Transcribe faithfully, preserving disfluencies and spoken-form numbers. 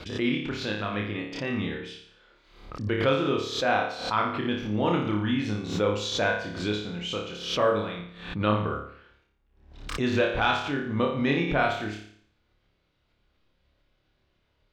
eighty percent not making it ten years. Because of those stats, I'm convinced one of the reasons those stats exist and there's such a startling number is that pastor, many pastors